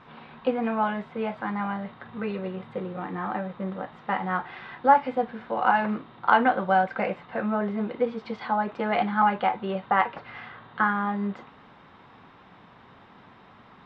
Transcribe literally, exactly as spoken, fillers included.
is in a roller, so yes, I know I look really really silly right now. Everything's like spatting out. Like I said before, I'm I'm not the world's greatest at putting rollers in, but this is just how I do it and how I get the effect. And